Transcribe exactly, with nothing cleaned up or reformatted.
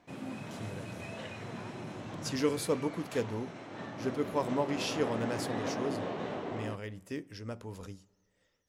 Si je reçois beaucoup de cadeaux, je peux croire m'enrichir en amassant des choses, mais en réalité, je m'appauvris.